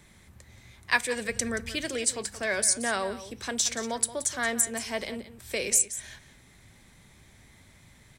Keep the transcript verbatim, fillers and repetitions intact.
After the victim repeatedly told Claros no, he punched her multiple times in the head and face,